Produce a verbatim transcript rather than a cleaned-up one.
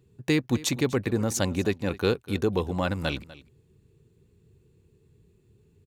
നേരത്തെ പുച്ഛിക്കപ്പെട്ടിരുന്ന സംഗീതജ്ഞർക്ക് ഇത് ബഹുമാനം നൽകി.